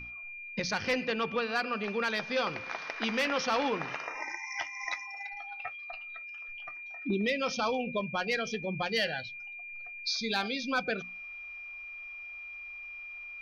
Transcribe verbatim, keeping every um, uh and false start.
Esa gente no puede darnos ninguna lección, y menos aún, y menos aún, compañeros y compañeras, si la misma persona